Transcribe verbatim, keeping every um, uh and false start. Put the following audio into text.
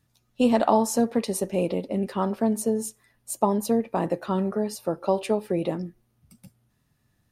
He had also participated in conferences sponsored by the Congress for Cultural Freedom.